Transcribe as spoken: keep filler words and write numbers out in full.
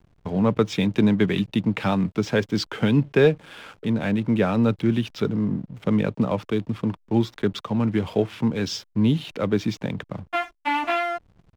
Corona-Patientinnen bewältigen kann. Das heißt, es könnte in einigen Jahren natürlich zu einem vermehrten Auftreten von Brustkrebs kommen. Wir hoffen es nicht, aber es ist denkbar.